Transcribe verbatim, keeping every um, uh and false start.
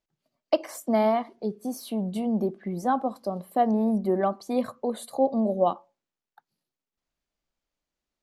Exner est issu d'une des plus importantes familles de l'Empire austro-hongrois.